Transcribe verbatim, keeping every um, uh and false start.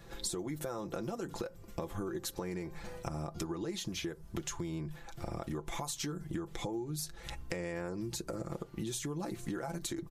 So we found another clip of her explaining uh, the relationship between uh, your posture, your pose, and uh, just your life, your attitude.